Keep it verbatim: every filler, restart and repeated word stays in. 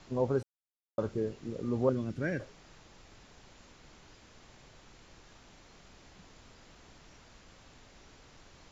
no ofrecen para que lo, lo vuelvan a traer.